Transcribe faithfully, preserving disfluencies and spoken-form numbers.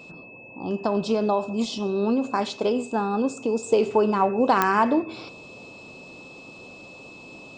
Então, dia nove de junho, faz três anos que o C E I foi inaugurado.